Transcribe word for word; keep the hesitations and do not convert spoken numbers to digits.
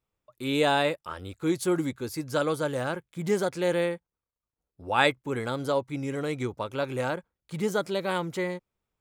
ए. I. आनीकय चड विकसीत जालो जाल्यार कितें जातलें रे? वायट परिणाम जावपी निर्णय घेवपाक लागल्यार कितें जातलें काय आमचें?